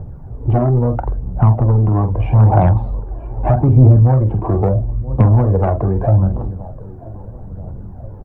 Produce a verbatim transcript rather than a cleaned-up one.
John looked out the window of the shell house, happy he had mortgage approval, and worried about the repayment.